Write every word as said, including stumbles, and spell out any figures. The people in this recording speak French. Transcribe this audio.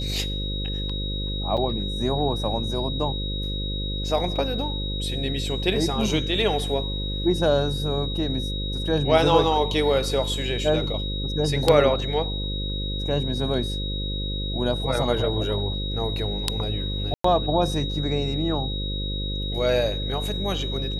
Ah ouais, mais zéro, ça rentre zéro dedans. Ça rentre pas dedans? C'est une émission télé, c'est un jeu télé en soi. Oui, ça, ça ok, mais parce que là, je ouais, non, non, ok, ouais, c'est hors sujet, je suis d'accord. C'est quoi alors, dis-moi? Parce que là, je mets The Voice. Ou la France. Ouais, ouais, j'avoue, j'avoue. Non, ok, on, on annule. On annule. Pour moi, pour moi c'est qui veut gagner des millions. Ouais, mais en fait, moi, honnêtement.